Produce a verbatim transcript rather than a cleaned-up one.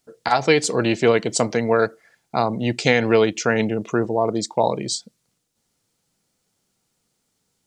athletes, or do you feel like it's something where um, you can really train to improve a lot of these qualities?